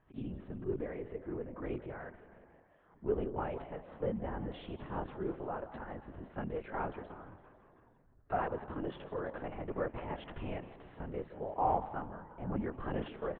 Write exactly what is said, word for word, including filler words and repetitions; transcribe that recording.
Eating some blueberries that grew in the graveyard. Willie White had slid down the sheep house roof a lot of times with his Sunday trousers on. But I was punished for it because I had to wear patched pants to Sunday school all summer. And when you're punished for a